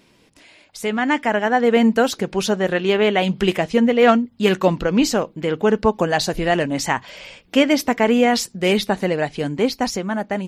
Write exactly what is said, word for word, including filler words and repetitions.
Semana cargada de eventos que puso de relieve la implicación de León y el compromiso del cuerpo con la sociedad leonesa. ¿Qué destacarías de esta celebración, de esta semana tan